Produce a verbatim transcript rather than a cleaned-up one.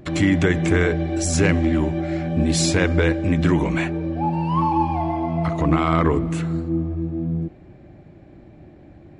Kidajte zemlju ni sebe ni drugome. Ako narod